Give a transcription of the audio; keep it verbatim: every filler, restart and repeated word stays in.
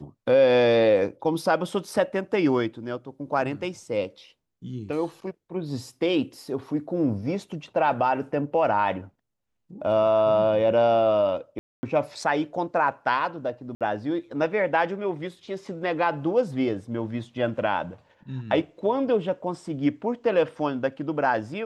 É, como sabe, eu sou de setenta e oito, né? Eu tô com quarenta e sete. Então eu Isso. fui para os States, eu fui com um visto de trabalho temporário. Uh, que Ah, bacana. era, eu já saí contratado daqui do Brasil. e, Na verdade, o meu visto tinha sido negado duas vezes, meu visto de entrada. Aí, Hum, quando eu já consegui por telefone daqui do Brasil,